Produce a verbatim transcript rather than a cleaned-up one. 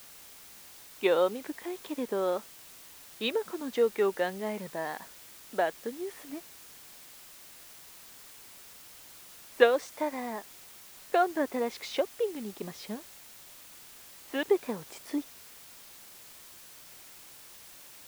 興味深いけれど、今この状況を考えればバッドニュースね。そうしたら今度新しくショッピングに行きましょう。すべて落ち着いて